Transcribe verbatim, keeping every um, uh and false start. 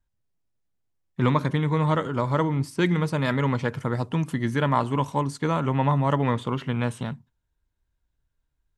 اللي هم خايفين يكونوا هر... لو هربوا من السجن مثلا يعملوا مشاكل، فبيحطوهم في جزيرة معزولة خالص كده، اللي هم مهما هربوا ما يوصلوش للناس يعني.